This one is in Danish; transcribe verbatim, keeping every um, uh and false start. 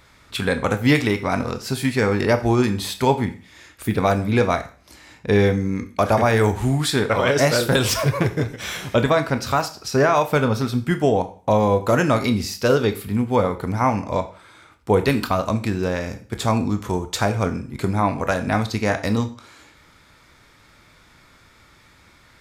Midtjylland, hvor der virkelig ikke var noget, så synes jeg jo, at jeg boede i en storby, fordi der var en villavej. Øhm, og der var jo huse og asfalt, asfalt. Og det var en kontrast, så jeg opfattede mig selv som byboer, og gør det nok egentlig stadigvæk, fordi nu bor jeg jo i København, og bor i den grad omgivet af beton ude på Teglholmen i København, hvor der nærmest ikke er andet.